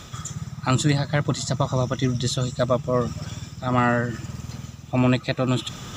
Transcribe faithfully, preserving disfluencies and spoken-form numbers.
আঞ্চলিক শাখাৰ প্ৰতিষ্ঠাপক সভাপতিৰ উদ্দেশ্য শিক্ষা প্ৰাপৰ আমাৰ সমন্বয় ক্ষেত্ৰত অনুষ্ঠিত